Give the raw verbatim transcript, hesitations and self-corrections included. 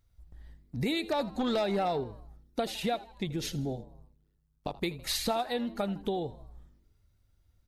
Di kag kulayaw, tasyak ti Diyos mo. Papigsaen kanto,